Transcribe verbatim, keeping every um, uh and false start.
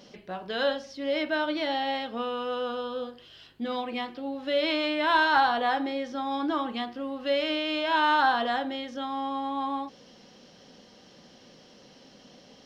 Par-dessus les barrières, n'ont rien trouvé à la maison, n'ont rien trouvé à la maison.